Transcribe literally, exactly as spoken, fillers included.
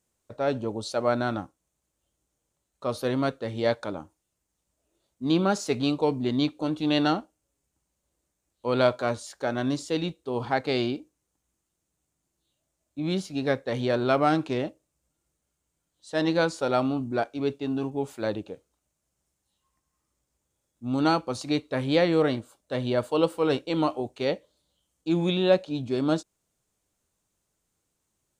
ka taa jogo sabanan na ka sɔrɔ i ma tahiya kalan. N'i ma segin kɔ bilen n'i continuena o la ka ka na ni seli tɔ hakɛ ye, i b'i sigi ka tahiya laban kɛ sani ka salamu bila. I bɛ tenduruko fila de kɛ. Munna? Parce que tahiya yɔrɔ in tahiya fɔlɔ fɔlɔ in e ma o kɛ, i wulila k'i jɔ, i ma